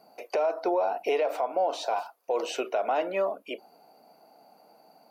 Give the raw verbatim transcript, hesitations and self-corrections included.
La estatua era famosa por su tamaño y